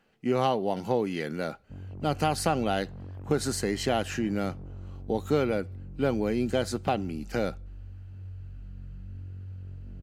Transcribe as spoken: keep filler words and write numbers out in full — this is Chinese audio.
又要往后延了。那他上来会是谁下去呢？我个人认为应该是范米特。